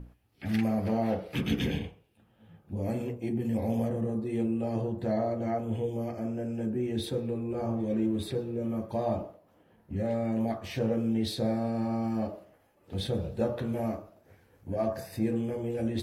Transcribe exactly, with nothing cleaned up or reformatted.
أما بعد وعن ابن عمر رضي الله تعالى عنهما أن النبي صلى الله عليه وسلم قال يا معشر النساء تصدقنا وأكثرن من الاستغفار